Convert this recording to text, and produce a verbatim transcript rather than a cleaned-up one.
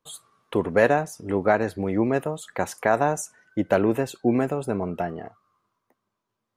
turberas, lugares muy húmedos, cascadas y taludes húmedos de montaña.